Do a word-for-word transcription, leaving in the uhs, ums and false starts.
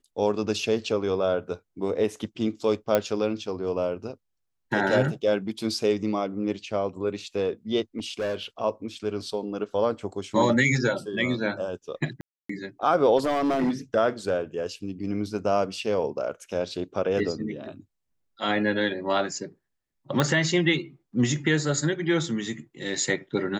Orada da şey çalıyorlardı. Bu eski Pink Floyd parçalarını çalıyorlardı. Teker Ha. teker bütün sevdiğim albümleri çaldılar işte yetmişler, altmışların sonları falan çok hoşuma O ne gitti güzel, şey ne yani. güzel. Evet. Güzel. Abi o zamanlar müzik daha güzeldi ya. Şimdi günümüzde daha bir şey oldu artık. Her şey paraya döndü Kesinlikle. yani. Aynen öyle maalesef. Ama sen şimdi müzik piyasasını biliyorsun, müzik e, sektörünü.